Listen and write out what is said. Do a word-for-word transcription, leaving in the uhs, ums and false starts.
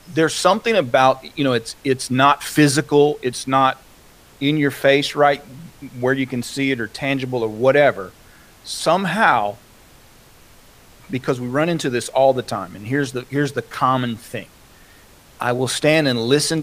there's something about, you know, it's it's not physical, it's not in your face, right, where you can see it or tangible or whatever. Somehow, because we run into this all the time, and here's the here's the common thing. I will stand and listen